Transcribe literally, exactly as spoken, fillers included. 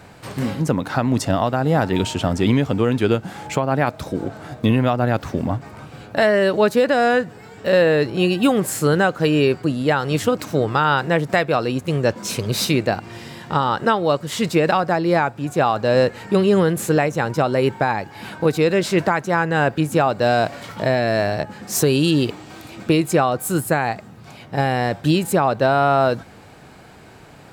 嗯，你怎么看目前澳大利亚这个时尚界？因为很多人觉得说澳大利亚土，您认为澳大利亚土吗？呃，我觉得，呃，你用词呢可以不一样。你说土嘛，那是代表了一定的情绪的。啊，那我是觉得澳大利亚比较的，用英文词来讲叫 laid back， 我觉得是大家呢比较的呃随意，比较自在，呃比较的